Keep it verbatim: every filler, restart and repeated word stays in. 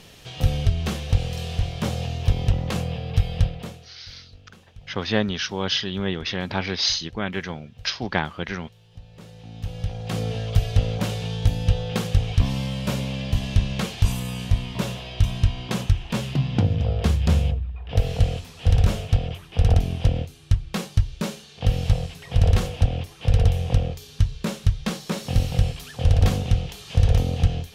首先你说是因为有些人他是习惯这种触感和这种